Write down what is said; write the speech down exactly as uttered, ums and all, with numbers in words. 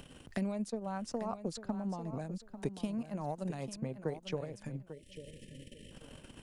And when Sir Lancelot when was Sir come Lancelot among them, the king and all the knights made great joy of him.